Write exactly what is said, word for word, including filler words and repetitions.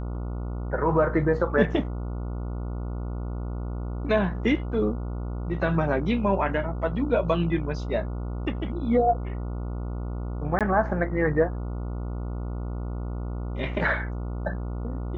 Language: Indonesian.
Seru berarti besok ya. Nah itu ditambah lagi mau ada rapat juga Bang Jun Mas Yan. Iya. Lumayan lah snacknya aja.